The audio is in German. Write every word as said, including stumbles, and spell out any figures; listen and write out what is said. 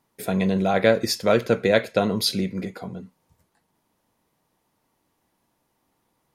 Gefangenenlager ist Walter Berg dann ums Leben gekommen.